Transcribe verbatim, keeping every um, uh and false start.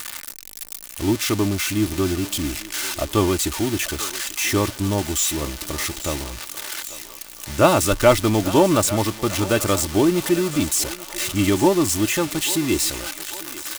«Лучше бы мы шли вдоль реки, а то в этих удочках черт ногу сломит», — прошептал он. «Да, за каждым углом нас может поджидать разбойник или убийца». Ее голос звучал почти весело.